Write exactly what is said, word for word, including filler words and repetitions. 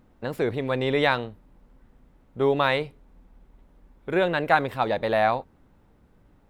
หนังสือพิมพ์วันนี้หรือยังดูไหมเรื่องนั้นกลายเป็นข่าวใหญ่ไปแล้ว